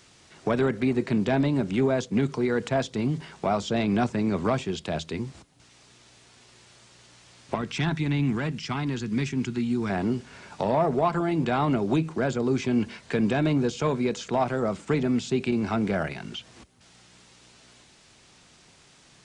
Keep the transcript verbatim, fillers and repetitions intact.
Whether it be the condemning of U S nuclear testing while saying nothing of Russia's testing, or championing Red China's admission to the U N, or watering down a weak resolution condemning the Soviet slaughter of freedom-seeking Hungarians.